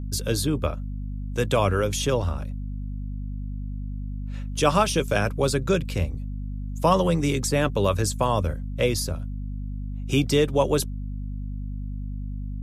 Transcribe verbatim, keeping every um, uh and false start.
Azubah, the daughter of Shilhi. Jehoshaphat was a good king, following the example of his father, Asa. He did what was